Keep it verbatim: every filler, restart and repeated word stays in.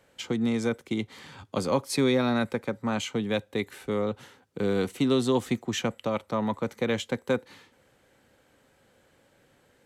hogy nézett ki, az akciójeleneteket máshogy vették föl, filozófikusabb tartalmakat kerestek, tehát